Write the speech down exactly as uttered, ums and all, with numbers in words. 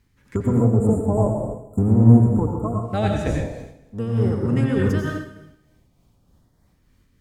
교통정보센터 김민희 리포터 나와주세요. 네, 오늘 오전